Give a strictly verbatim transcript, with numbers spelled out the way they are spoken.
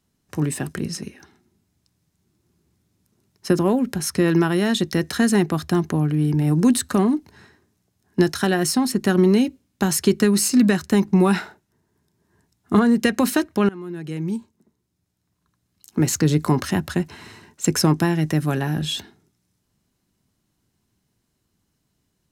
pour lui faire plaisir. C'est drôle parce que le mariage était très important pour lui, mais au bout du compte, notre relation s'est terminée parce qu'il était aussi libertin que moi. On n'était pas fait pour la monogamie. Mais ce que j'ai compris après, c'est que son père était volage.